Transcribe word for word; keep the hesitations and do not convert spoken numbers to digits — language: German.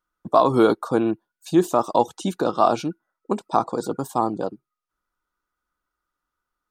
Auf Bauhöhe können vielfach auch Tiefgaragen und Parkhäuser befahren werden.